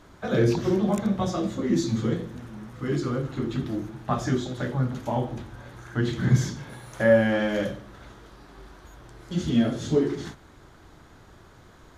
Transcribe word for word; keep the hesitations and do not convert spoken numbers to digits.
É, esse show no Rock ano passado foi isso, não foi? Foi isso, eu lembro que eu, tipo, passei o som, saí correndo pro palco. Foi tipo isso. É... Enfim, foi...